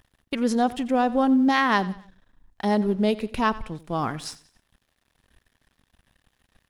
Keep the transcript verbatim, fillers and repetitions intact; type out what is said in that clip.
It was enough to drive one mad, and would make a capital farce.